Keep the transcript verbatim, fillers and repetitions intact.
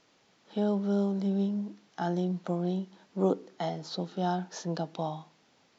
Hillview Living Allanbrooke Road and Sofitel Singapore